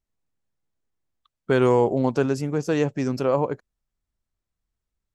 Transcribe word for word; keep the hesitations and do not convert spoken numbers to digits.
Pero un hotel de cinco estrellas pide un trabajo